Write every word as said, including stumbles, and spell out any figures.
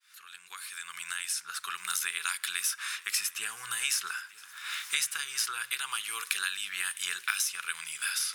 En nuestro lenguaje denomináis las columnas de Heracles, existía una isla. Esta isla era mayor que la Libia y el Asia reunidas.